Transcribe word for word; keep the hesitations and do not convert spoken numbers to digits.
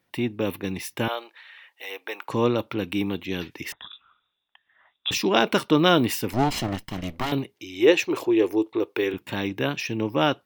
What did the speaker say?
עתיד באפגניסטן בין כל הפלגים הג'יהאדיסטיים. בשורה התחתונה אני סבור שלטליבן יש מחויבות כלפי אל-קאעידה שנובעת